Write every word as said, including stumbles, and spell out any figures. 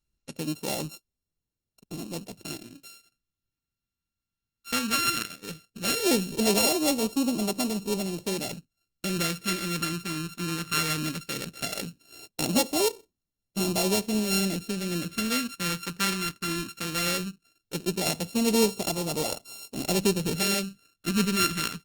I think so. Why was receiving independence even included in those ten interventions under the Federal Administrative Code? Um, hopefully, um, by working on achieving independence or supporting our clients to live with equal opportunities to other level ups and other people who have and who do not have.